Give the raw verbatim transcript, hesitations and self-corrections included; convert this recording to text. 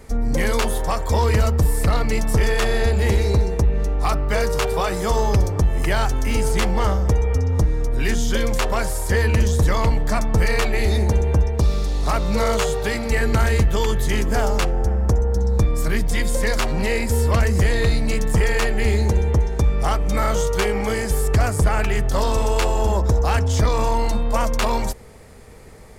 Не успокоят сами тени. Опять вдвоем я и зима. Лежим в постели, ждем капели. Однажды не найду тебя среди всех дней своей недели. Однажды мы сказали то, о чем потом